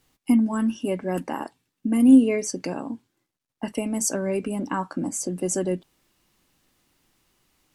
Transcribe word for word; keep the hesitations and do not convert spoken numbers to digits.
In one he had read that, many years ago, a famous Arabian alchemist had visited